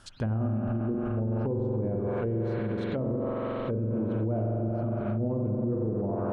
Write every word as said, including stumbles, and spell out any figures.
down, he looked more closely at her face and discovered that it was wet with something more than river water